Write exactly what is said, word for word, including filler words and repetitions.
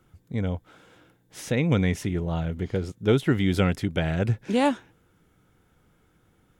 you know, sing when they see you live, because those reviews aren't too bad. Yeah.